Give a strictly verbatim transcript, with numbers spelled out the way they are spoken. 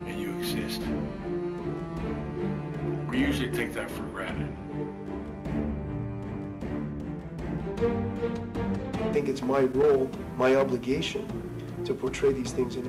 and you exist. We usually take that for granted. I think it's my role, my obligation, to portray these things in